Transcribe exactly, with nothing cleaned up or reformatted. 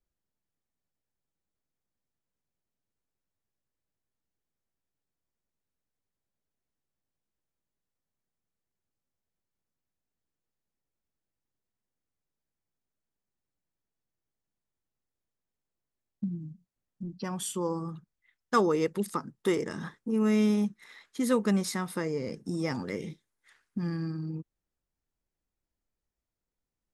嗯，你这样说，那我也不反对了，因为其实我跟你想法也一样嘞。嗯，